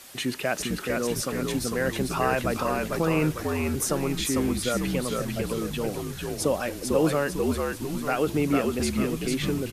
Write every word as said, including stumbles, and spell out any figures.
choose Cats and Cradles, someone choose American Pie by Don McLean, and someone choose uh, Piano Man by Billy Joel. So I, those aren't, those aren't, that was maybe a miscommunication.